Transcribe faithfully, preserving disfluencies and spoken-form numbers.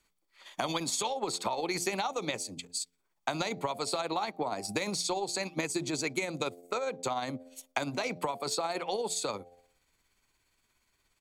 And when Saul was told, he sent other messengers, and they prophesied likewise. Then Saul sent messengers again the third time, and they prophesied also.